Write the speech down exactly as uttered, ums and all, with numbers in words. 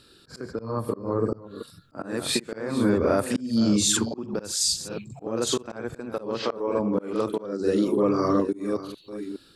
فكرة في الحوار ده. انا نفسي فاهم يبقى في سكوت بس، ولا صوت، عارف انت، بشر ولا موبايلات ولا زعيق ولا عربيات.